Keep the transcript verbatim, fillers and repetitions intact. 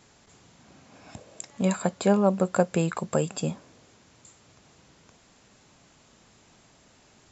я хотела бы копейку пойти